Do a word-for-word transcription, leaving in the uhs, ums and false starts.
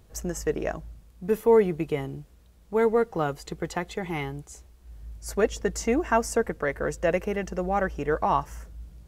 in this video. Before you begin, wear work gloves to protect your hands. Switch the two house circuit breakers dedicated to the water heater off.